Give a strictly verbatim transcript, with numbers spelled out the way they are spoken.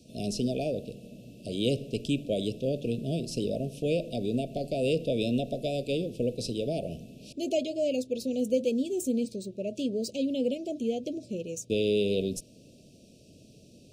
han señalado que ahí este equipo, ahí esto otro, no, y se llevaron fue, había una paca de esto, había una paca de aquello, fue lo que se llevaron. Detalló que de las personas detenidas en estos operativos hay una gran cantidad de mujeres. Del